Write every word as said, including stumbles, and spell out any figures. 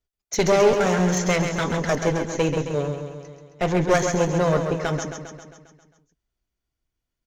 Today I understand something I didn't see before. Every blessing ignored becomes